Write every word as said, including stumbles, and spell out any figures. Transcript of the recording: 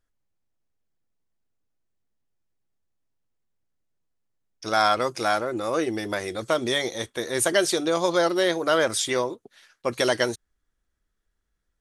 Claro, claro, ¿no? Y me imagino también, este, esa canción de Ojos Verdes es una versión, porque la canción